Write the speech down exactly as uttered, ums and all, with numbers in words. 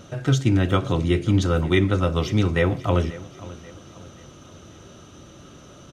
L'acte es tindrà lloc el dia quinze de novembre de dos mil deu a l'Ajuntament.